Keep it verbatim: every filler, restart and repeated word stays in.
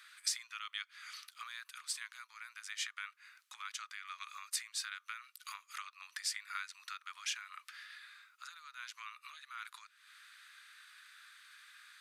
színdarabja, amelyet Rusnyák Gábor rendezésében Kovács Attila a címszerepben a Radnóti Színház mutat be vasárnap. Az előadásban Nagy Márkot,